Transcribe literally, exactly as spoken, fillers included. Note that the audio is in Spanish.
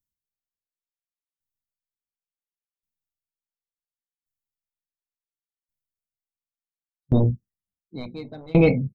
Sí. Y es que también, eh